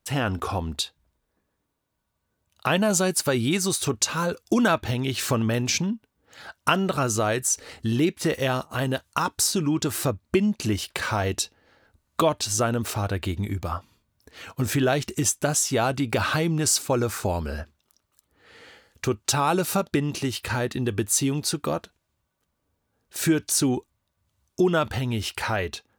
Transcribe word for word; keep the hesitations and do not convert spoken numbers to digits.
Herrn kommt. Einerseits war Jesus total unabhängig von Menschen, andererseits lebte er eine absolute Verbindlichkeit Gott, seinem Vater gegenüber. Und vielleicht ist das ja die geheimnisvolle Formel. Totale Verbindlichkeit in der Beziehung zu Gott führt zu Unabhängigkeit